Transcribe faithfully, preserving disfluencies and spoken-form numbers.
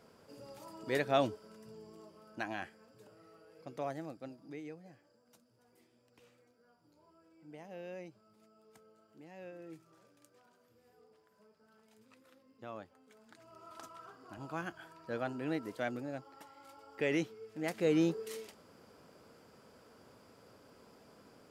Bế được không? Nặng à? Con to nhé mà con bế yếu nha. Em bé ơi, bé ơi. Rồi, nắng quá. Rồi con đứng đây để cho em đứng đây con. Cười đi, em bé cười đi.